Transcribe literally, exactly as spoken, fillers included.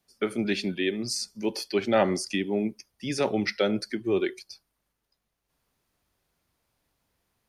öffentlichen Lebens wird durch Namensgebung dieser Umstand gewürdigt.